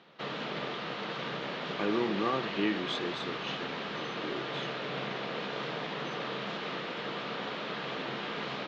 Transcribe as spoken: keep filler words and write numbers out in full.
I will not hear you say such shameful words.